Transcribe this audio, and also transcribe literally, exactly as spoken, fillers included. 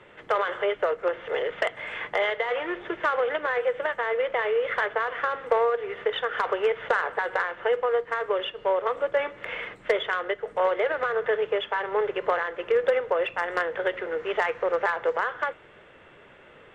دامنه‌های زاگرس میرسه. دریای سوت سواحل مرکزی و غربی دریای خزر هم با ریزش هوای سرد از ارزهای بالاتر بارش باران رو داریم. سه‌شنبه تو قالب مناطق کشورمون دیگه بارندگی رو داریم، بارش برای مناطق جنوبی رگبار و رعد و برق هست.